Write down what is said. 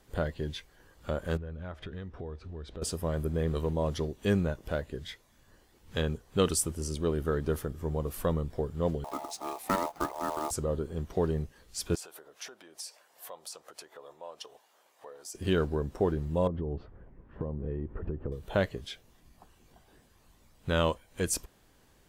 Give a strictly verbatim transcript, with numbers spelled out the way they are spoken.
package, uh, and then after import we're specifying the name of a module in that package. And notice that this is really very different from what a from import normally does. It's about importing specific attributes from some particular module, whereas here we're importing modules from a particular package. Now, it's